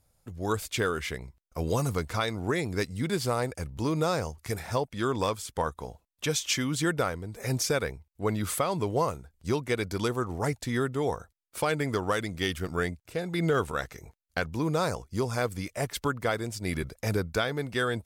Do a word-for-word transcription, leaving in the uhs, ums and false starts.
worth cherishing. A one-of-a-kind ring that you design at Blue Nile can help your love sparkle. Just choose your diamond and setting. When you've found the one, you'll get it delivered right to your door. Finding the right engagement ring can be nerve-wracking. At Blue Nile, you'll have the expert guidance needed and a diamond guarantee